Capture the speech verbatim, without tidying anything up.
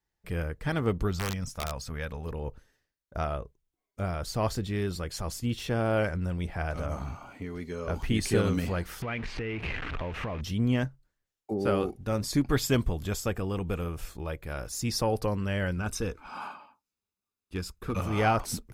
uh, kind of a Brazilian style. So we had a little uh, uh, sausages like salsicha, and then we had um, oh, here we go. a piece of me. like flank steak called fraldinha. Ooh. So done super simple, just like a little bit of like uh, sea salt on there, and that's it. Just cook oh. the outs,